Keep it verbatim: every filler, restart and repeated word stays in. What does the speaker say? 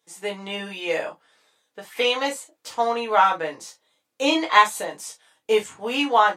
is the new you. The famous Tony Robbins. In essence, if we want